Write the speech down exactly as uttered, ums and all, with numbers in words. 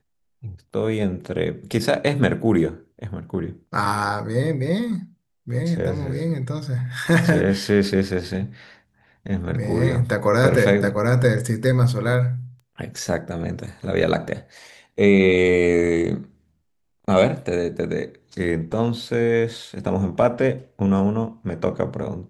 Estoy entre... Quizá es Mercurio, es Mercurio. Ah, bien, bien. Bien, Sí, estamos sí, sí. bien entonces. Sí, sí, sí, sí, sí. Es Bien, Mercurio. te acordaste, te Perfecto. acordaste del sistema solar. Exactamente, la Vía Láctea. Eh, a ver, te, te- te- entonces estamos empate, uno a uno. Me toca preguntar.